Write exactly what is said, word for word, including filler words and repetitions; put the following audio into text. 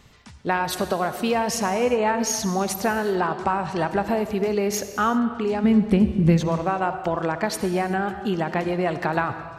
Las fotografías aéreas muestran la, paz, la plaza de Cibeles ampliamente desbordada por la Castellana y la calle de Alcalá.